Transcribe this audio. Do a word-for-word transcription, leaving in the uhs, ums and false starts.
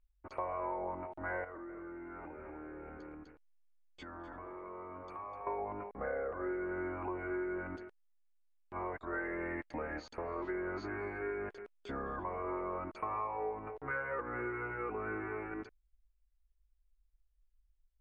Town of Maryland, Germantown of Maryland, a great place to visit, Germantown of Maryland.